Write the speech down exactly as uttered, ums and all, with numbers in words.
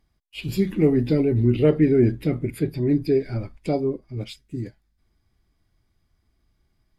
Su ciclo vital es muy rápido y está perfectamente adaptado a la sequía.